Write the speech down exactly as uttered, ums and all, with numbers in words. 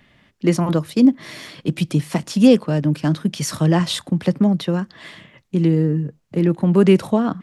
les endorphines, et puis t'es fatigué, quoi. Donc il y a un truc qui se relâche complètement, tu vois. Et le, et le combo des trois,